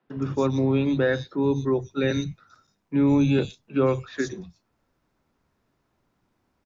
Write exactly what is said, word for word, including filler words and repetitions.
before moving back to Brooklyn, New York City.